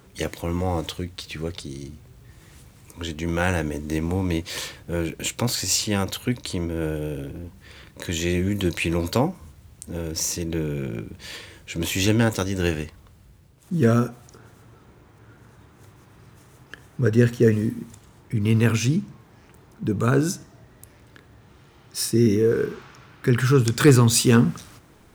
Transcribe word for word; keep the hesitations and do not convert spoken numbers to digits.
Il y a probablement un truc qui, tu vois, qui j'ai du mal à mettre des mots, mais heu, je pense que s'il y a un truc qui me que j'ai eu depuis longtemps, heu, c'est le je me suis jamais interdit de rêver. Il y a on va dire qu'il y a une une énergie de base. C'est euh, quelque chose de très ancien